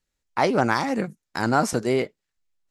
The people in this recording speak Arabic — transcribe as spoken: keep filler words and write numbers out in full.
ايوه انا عارف، انا اقصد ايه.